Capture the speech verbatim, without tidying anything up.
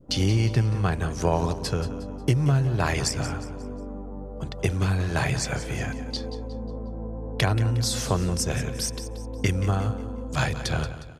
mit jedem meiner Worte immer leiser und immer leiser wird, ganz von selbst immer weiter